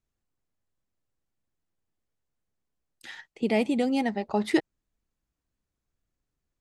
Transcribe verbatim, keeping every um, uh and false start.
Thì đấy thì đương nhiên là phải có chuyện.